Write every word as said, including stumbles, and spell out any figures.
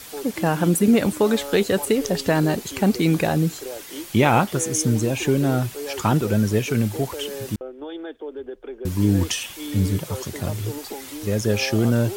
Afrika, haben Sie mir im Vorgespräch erzählt, Herr Sterner. Ich kannte ihn gar nicht. Ja, das ist ein sehr schöner Strand oder eine sehr schöne Bucht, die Root in Südafrika liegt. Sehr, sehr schöne